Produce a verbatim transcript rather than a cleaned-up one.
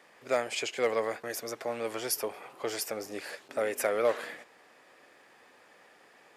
Wybrałem ścieżki rowerowe, bo jestem zapalonym rowerzystą. Korzystam z nich prawie cały rok.